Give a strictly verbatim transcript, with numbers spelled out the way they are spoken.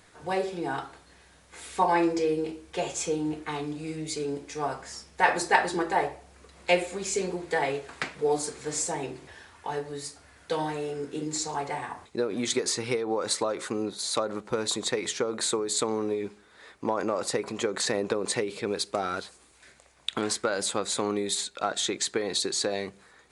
waking up, finding, getting and using drugs. That was, that was my day. Every single day was the same. I was dying inside out. You don't usually get to hear what it's like from the side of a person who takes drugs, so it's someone who might not have taken drugs saying don't take them, it's bad. And it's better to have someone who's actually experienced it saying